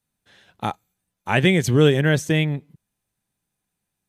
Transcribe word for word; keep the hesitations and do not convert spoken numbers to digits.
Uh, I think it's really interesting